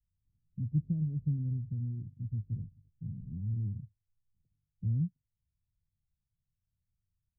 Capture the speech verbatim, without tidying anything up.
ما كنتش اعرف اصلا ان مريم بتعمل مسلسلات، يعني معلومة. فاهم؟